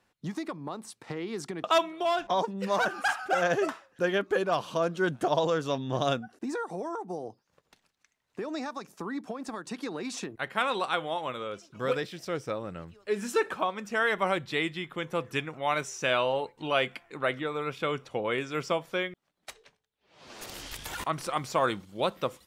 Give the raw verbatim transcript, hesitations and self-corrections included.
You think a month's pay is gonna- A month? A month's pay? They get paid a hundred dollars a month. These are horrible. They only have like three points of articulation. I kind of- I want one of those. Bro, what? They should start selling them. Is this a commentary about how J G Quintel didn't want to sell, like, regular show toys or something? I'm, I'm sorry, what the f-